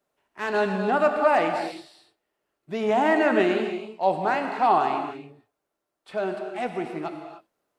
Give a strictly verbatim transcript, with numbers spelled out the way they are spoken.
And another place, the enemy of mankind turned everything